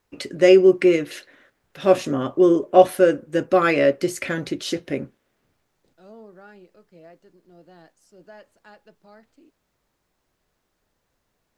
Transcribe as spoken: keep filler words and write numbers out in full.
they will give, Poshmark will offer the buyer discounted shipping. Oh, right. Okay, I didn't know that. So that's at the party?